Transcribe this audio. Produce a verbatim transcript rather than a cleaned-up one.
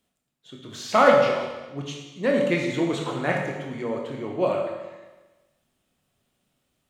So the side job, which in any case is always connected to your to your work,